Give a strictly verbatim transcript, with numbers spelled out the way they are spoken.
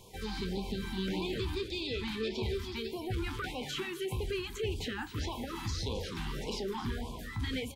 But when your brother chooses to be a teacher, so it's a matter. Then it's